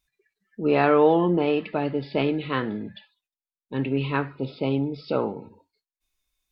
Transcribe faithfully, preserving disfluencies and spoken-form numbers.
We are all made by the same hand, and we have the same soul.